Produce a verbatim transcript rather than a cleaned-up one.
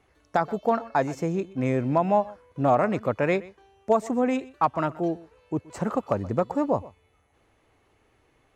ताकू कौन आज से ही निर्मम नर निकटरे पशु भली आपना को उत्सर्ग कर देबा हेबो।